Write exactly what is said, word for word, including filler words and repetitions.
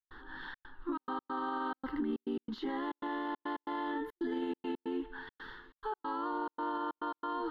rock me gently. Oh,